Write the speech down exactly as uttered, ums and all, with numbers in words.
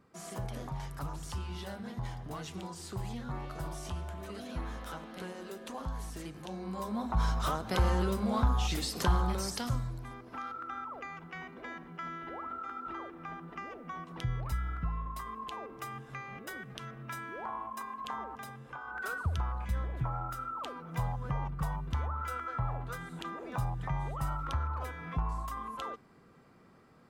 C'était comme si jamais, moi je m'en souviens, comme si plus rien. Rappelle-toi ces bons moments, rappelle-moi juste un instant.